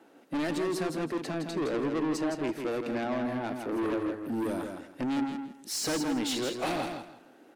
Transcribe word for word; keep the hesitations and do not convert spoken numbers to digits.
And actually, just having a good time too. Everybody was happy for like an hour and a half or whatever. Yeah. And then suddenly she's like, ah,